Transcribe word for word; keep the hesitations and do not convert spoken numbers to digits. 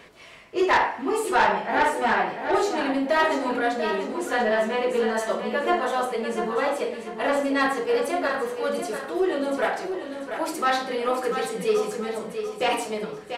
Итак, мы с вами размяли очень элементарными упражнениями. Мы с вами размяли голеностоп. Никогда, пожалуйста, не забывайте разминаться перед тем, как вы входите в ту или иную практику. Пусть ваша тренировка длится десять минут, пять минут.